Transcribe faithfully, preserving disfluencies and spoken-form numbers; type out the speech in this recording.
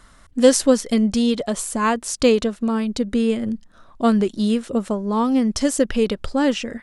This was indeed a sad state of mind to be in, on the eve of a long-anticipated pleasure.